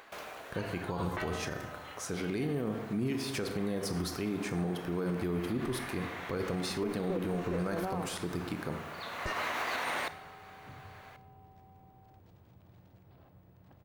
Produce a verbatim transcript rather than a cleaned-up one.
Как рекламных площадок. К сожалению, мир сейчас меняется быстрее, чем мы успеваем делать выпуски, поэтому сегодня мы будем упоминать в том числе такие компании.